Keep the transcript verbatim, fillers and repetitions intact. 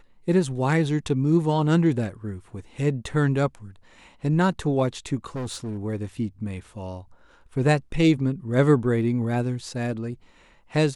It is wiser to move on under that roof with head turned upward, and not to watch too closely where the feet may fall, for that pavement, reverberating rather sadly, has